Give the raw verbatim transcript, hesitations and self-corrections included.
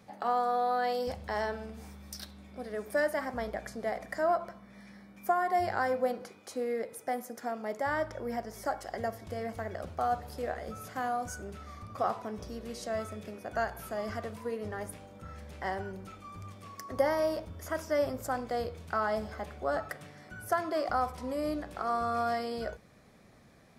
I, um, what did I do? Thursday I had my induction day at the Co-op. Friday I went to spend some time with my dad. We had a, such a lovely day. We had like a little barbecue at his house and caught up on T V shows and things like that. So I had a really nice um, day. Saturday and Sunday I had work. Sunday afternoon I